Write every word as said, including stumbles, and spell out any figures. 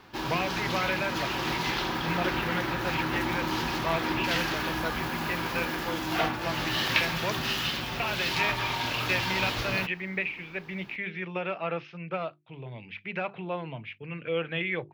Bazı ibareler var. Bunları kilometre taşıyabilir. Bazı işaretler mesela bizim kendi üzerinde koyulan bir sembol. Sadece işte milattan önce bin beş yüz ile bin iki yüz yılları arasında kullanılmış. Bir daha kullanılmamış. Bunun örneği yok.